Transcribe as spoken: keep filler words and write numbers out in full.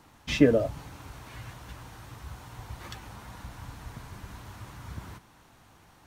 shit up.